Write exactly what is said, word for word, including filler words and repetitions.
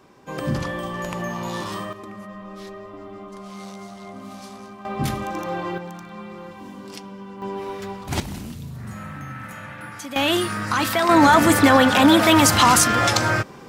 Today, I fell in love with knowing anything is possible.